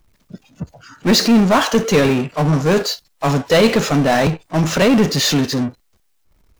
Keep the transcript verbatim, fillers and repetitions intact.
Miskien wachtet Tilly op in wurd of in teken fan dy om frede te sluten.